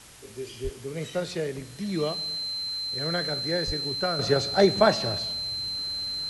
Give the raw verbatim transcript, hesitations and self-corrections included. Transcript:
de, de, de una instancia delictiva, en una cantidad de circunstancias, hay fallas.